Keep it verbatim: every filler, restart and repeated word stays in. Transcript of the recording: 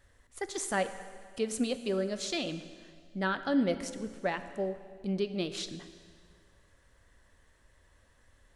Such a sight gives me a feeling of shame, not unmixed with wrathful indignation.